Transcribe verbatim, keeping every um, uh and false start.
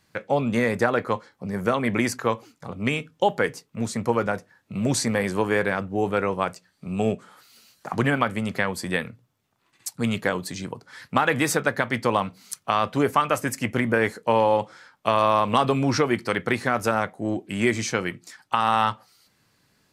On nie je ďaleko, on je veľmi blízko, ale my opäť, musím povedať, musíme ísť vo viere a dôverovať mu. A budeme mať vynikajúci deň. Vynikajúci život. Marek desiata kapitola. A tu je fantastický príbeh o a, mladom mužovi, ktorý prichádza ku Ježišovi. A